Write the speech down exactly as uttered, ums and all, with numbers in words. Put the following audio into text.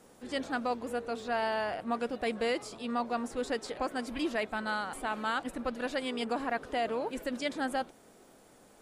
Wdzięczna Bogu za to, że mogę tutaj być i mogłam słyszeć, poznać bliżej pana Sama. Jestem pod wrażeniem jego charakteru. Jestem wdzięczna za to,